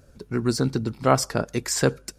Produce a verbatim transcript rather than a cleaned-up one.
represented Nebraska except